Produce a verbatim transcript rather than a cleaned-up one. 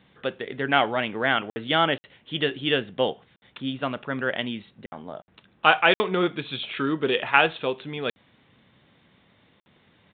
but they're not running around. Whereas Giannis, he does he does both. He's on the perimeter and he's down low. I, I don't know if this is true, but it has felt to me like